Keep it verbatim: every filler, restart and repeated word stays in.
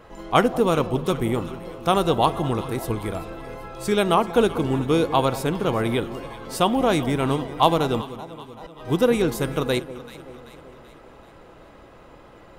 அடுத்து வர புத்தபியும் தனது வாக்குமூலத்தை சொல்கிறார். சில நாட்களுக்கு முன்பு அவர் சென்ற வழியில் சமுராய் வீரனும் அவரது குதிரையில் சென்றதை